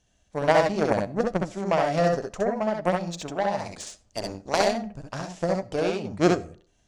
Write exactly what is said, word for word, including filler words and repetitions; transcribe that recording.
for an idea went ripping through my head that tore my brains to rags, and land, but I felt gay and good.